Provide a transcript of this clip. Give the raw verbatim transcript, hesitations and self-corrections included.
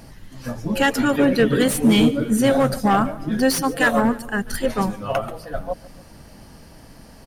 quatre rue de Bresnay, zéro trois, deux cent quarante à Treban